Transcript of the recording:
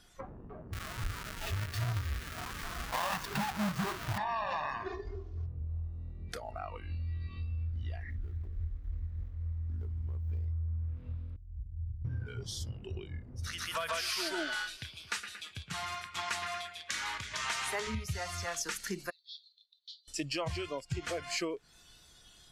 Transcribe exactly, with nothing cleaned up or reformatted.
Dans la rue, il y a le bon, le mauvais, le son de rue. Street Vibe Show. Salut, c'est Asia sur Street Vibe. C'est Giorgio dans Street Vibe Show.